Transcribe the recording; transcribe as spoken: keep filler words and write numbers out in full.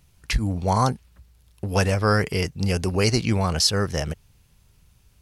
to want whatever it, you know, the way that you want to serve them.